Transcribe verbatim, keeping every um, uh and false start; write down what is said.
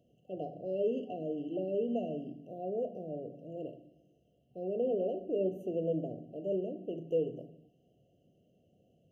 കണ്ടോ, ആയി ആയി, ലായി ലായി, ആവ് ആവ്, അങ്ങനെ അങ്ങനെയുള്ള വേർഡ്സുകളുണ്ടാവും. അതെല്ലാം എടുത്തെഴുതാം.